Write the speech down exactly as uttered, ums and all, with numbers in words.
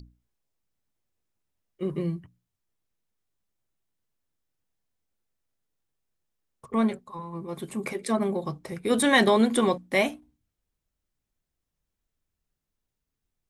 응, 응. 그러니까, 맞아. 좀 괜찮은 것 같아. 요즘에 너는 좀 어때?